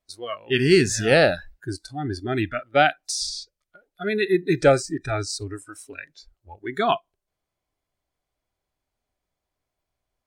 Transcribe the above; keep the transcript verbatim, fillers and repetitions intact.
as well. It is, yeah. Because time is money. But that, I mean, it, it does it does sort of reflect what we got.